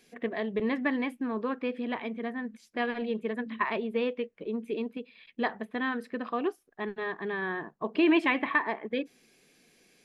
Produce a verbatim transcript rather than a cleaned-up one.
تبقى بالنسبه للناس الموضوع تافه، لا انت لازم تشتغلي، انت لازم تحققي ذاتك، انت انت لا، بس انا مش كده خالص. انا انا اوكي ماشي، عايزه احقق ذاتي